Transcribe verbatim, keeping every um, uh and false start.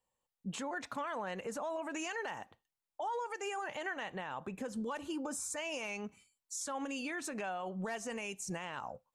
George Carlin is all over the internet, all over the internet now, because what he was saying so many years ago resonates now.